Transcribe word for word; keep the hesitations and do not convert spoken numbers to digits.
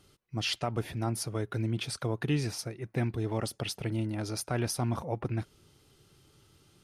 Масштабы финансово-экономического кризиса и темпы его распространения застали самых опытных